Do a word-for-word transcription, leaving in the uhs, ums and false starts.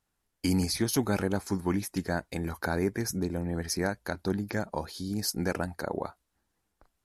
Inició su carrera futbolística en los cadetes de la Universidad Católica O'Higgins de Rancagua.